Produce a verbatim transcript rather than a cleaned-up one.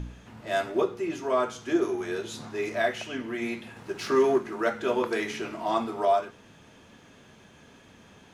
And what these rods do is they actually read the true or direct elevation on the rod.